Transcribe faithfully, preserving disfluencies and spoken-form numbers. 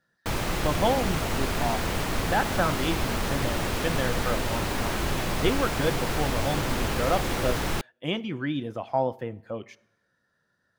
Mahomes is awesome. That foundation has been there, been there for a long time. They were good before Mahomes even showed up because Andy Reid is a Hall of Fame coach.